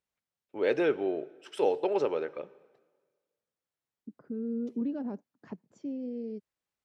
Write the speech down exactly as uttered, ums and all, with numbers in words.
뭐 애들 뭐 숙소 어떤 거 잡아야 될까요? 그 우리가 다 같이